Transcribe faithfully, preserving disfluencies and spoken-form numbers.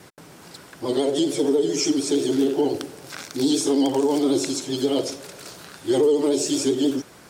гордимся выдающимся земляком, министром обороны Российской Федерации, героем России Сергеем